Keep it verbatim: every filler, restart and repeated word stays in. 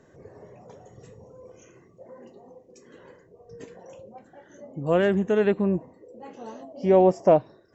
ঘরের ভিতরে দেখুন কি অবস্থা।